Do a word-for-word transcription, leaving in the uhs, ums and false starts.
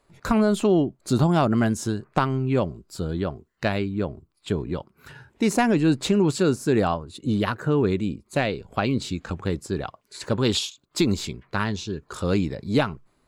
抗生素止痛药能不能吃？当用则用，该用就用。第三个就是侵入式治疗，以牙科为例，在怀孕期可不可以治疗？可不可以进行？答案是可以的，一样